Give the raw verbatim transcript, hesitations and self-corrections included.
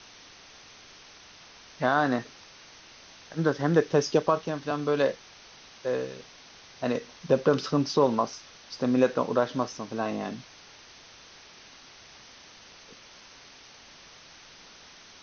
Yani hem de hem de test yaparken falan böyle e, hani deprem sıkıntısı olmaz. İşte milletle uğraşmazsın falan yani.